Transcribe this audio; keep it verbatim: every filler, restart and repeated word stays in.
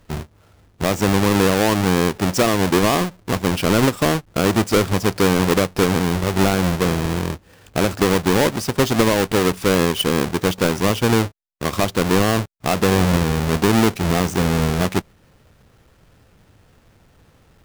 ואז הם אומרים לי, ירון, תמצא לנו דירה, אנחנו נשלם לך. הייתי צריך לעשות עבודת רגליים וללכת לראות דירות. בסופו של דבר אותו רופא שביקש את העזרה שלי, רכש את הדירה, עד היום יודעים לי, כי מאז רק